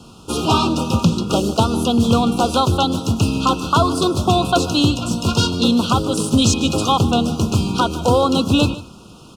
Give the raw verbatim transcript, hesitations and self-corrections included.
Den ganzen Lohn versoffen, hat Haus und Hof verspielt. Ihn hat es nicht getroffen, hat ohne Glück